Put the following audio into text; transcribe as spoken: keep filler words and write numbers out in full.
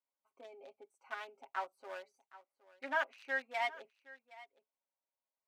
if it's time to outsource. You're not sure yet if